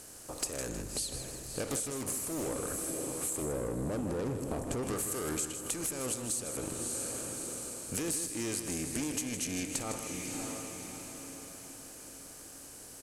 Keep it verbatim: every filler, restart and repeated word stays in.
Tens. Episode four for Monday, October first, two thousand seven. This is the B G G Top...